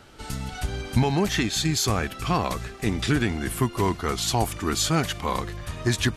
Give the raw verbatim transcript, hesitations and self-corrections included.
Momochi Seaside Park, including the Fukuoka Soft Research Park, is Japan's